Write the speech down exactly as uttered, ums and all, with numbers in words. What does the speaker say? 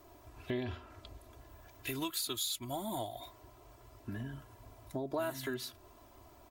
Yeah. They look so small. Yeah. Little blasters.